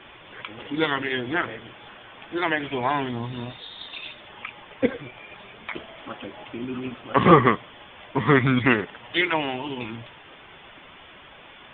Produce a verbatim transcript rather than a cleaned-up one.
You look at me in now. You're gonna make it so long, you know. You know. You know.